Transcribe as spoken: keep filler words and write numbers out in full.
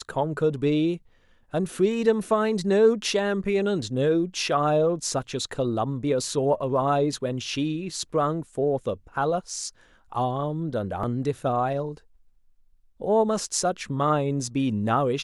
conquered be, and freedom find no champion and no child such as Columbia saw arise when she sprung forth of Pallas, armed and undefiled? Or must such minds be nourished